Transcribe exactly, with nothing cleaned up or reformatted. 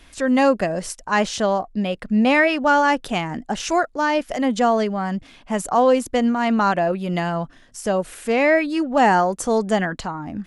or no ghost, I shall make merry while I can. A short life and a jolly one has always been my motto, you know, so fare you well till dinner time.